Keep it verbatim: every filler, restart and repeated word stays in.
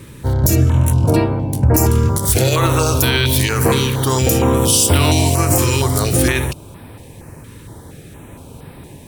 Forðaðu þér Rúdolf, snúðu þú á fyll.